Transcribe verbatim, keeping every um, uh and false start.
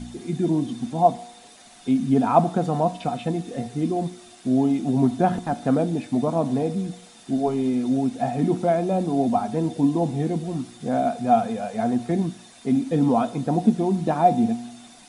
قدروا يظبطوها يلعبوا كذا ماتش عشان يتأهلوا، ومنتخب كمان مش مجرد نادي، ويتأهلوا فعلا، وبعدين كلهم هربهم. يعني الفيلم المع... انت ممكن تقول ده عادي،